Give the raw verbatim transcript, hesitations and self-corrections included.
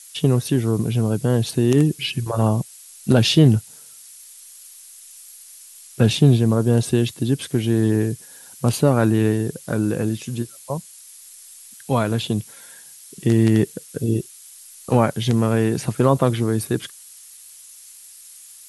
Chine aussi, je- j'aimerais bien essayer. J'ai ma... La Chine. La Chine, j'aimerais bien essayer, je t'ai dit, parce que j'ai... Ma sœur, elle est... elle, elle étudie là-bas. Ouais, la Chine. Et, et ouais, j'aimerais... Ça fait longtemps que je veux essayer, parce